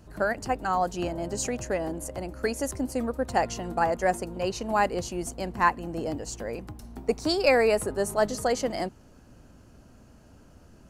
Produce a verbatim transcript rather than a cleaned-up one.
current technology and industry trends and increases consumer protection by addressing nationwide issues impacting the industry. The key areas that this legislation